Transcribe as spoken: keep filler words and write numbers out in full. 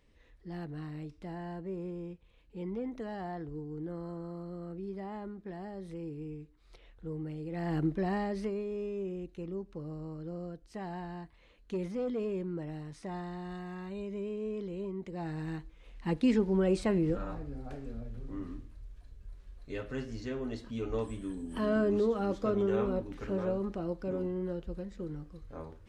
La maitabe en d'entra l'uno vidan plaser, lo mai gran plaser che lo podozza, che és de l'embraçar e de l'entrar. Aquí sóc com la Isabel. Ah, e après diceu un espionòvil. Ah, no, no, no, no, no, no, no, no, no, no, no, no, no, no,